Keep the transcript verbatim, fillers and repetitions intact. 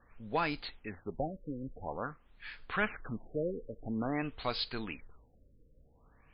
White is the background color. Press Control or Command plus Delete.